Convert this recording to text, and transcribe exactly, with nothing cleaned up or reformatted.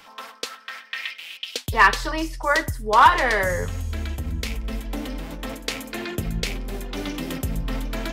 It actually squirts water.